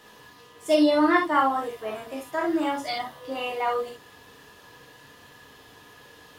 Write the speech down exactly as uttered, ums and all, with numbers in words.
Se llevan a cabo diferentes torneos en los que el auditorio